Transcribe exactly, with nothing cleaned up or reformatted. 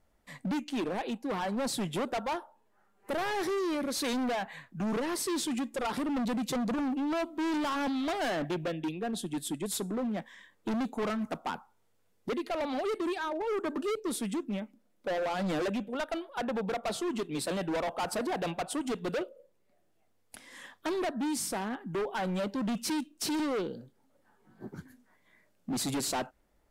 Dikira itu hanya sujud apa? Terakhir, sehingga durasi sujud terakhir menjadi cenderung lebih lama dibandingkan sujud-sujud sebelumnya. Ini kurang tepat. Jadi kalau mau ya dari awal udah begitu sujudnya, polanya. Lagi pula kan ada beberapa sujud, misalnya dua rakaat saja ada empat sujud, betul? Anda bisa doanya itu dicicil. Di sujud satu